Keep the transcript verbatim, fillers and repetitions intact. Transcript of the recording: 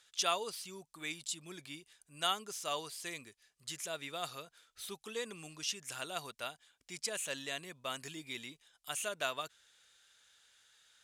चाओ सिऊ क्वेईची मुलगी नांग साओ सेंग, जिचा विवाह सुकलेनमुंगशी झाला होता, तिच्या सल्ल्याने बांधली गेली असा दावा